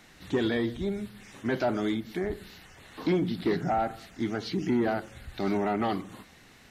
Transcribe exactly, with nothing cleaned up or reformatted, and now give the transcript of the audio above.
Και λέγειν μετανοείται ήγγι και γάρ η βασιλεία των ουρανών.